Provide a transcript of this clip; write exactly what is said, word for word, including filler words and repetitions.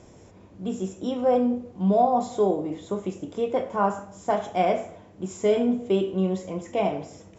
This is even more so with sophisticated tasks such as discerning fake news and scams